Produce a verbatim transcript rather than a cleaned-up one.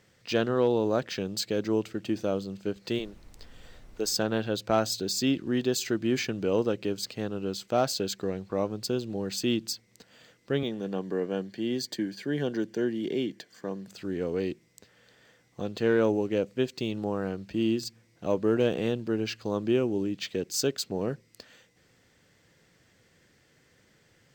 general election scheduled for two thousand fifteen. The Senate has passed a seat redistribution bill that gives Canada's fastest-growing provinces more seats, bringing the number of M Ps to three hundred thirty-eight from three hundred eight. Ontario will get fifteen more M Ps, Alberta and British Columbia will each get six more,